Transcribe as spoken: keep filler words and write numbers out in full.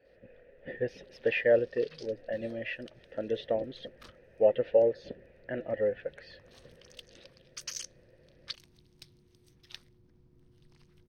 His specialty was animation of thunderstorms, waterfalls, and other effects.